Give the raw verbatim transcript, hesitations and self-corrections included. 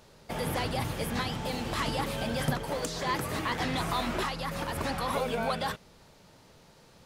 Desire is my empire, and yes, I call the shots. I am the umpire. I sprinkle holy water.